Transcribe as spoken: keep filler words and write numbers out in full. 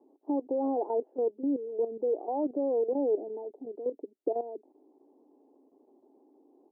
How glad I shall be when they all go away and I can go to bed.